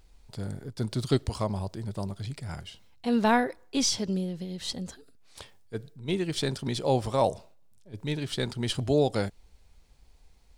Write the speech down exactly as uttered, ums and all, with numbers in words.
uh, het een te druk programma had in het andere ziekenhuis. En waar is het middenrifcentrum? Het middenrifcentrum is overal. Het middenrifcentrum is geboren